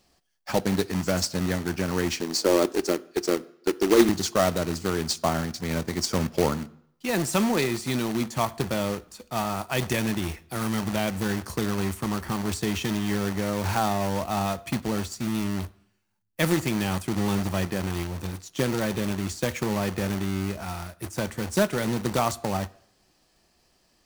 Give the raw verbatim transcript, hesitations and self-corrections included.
helping to invest in younger generations. So it's a, it's a, the way you describe that is very inspiring to me, and I think it's so important. Yeah, in some ways, you know, we talked about uh, identity. I remember that very clearly from our conversation a year ago, how uh, people are seeing everything now through the lens of identity, whether it's gender identity, sexual identity, uh, et cetera, et cetera, and that the gospel act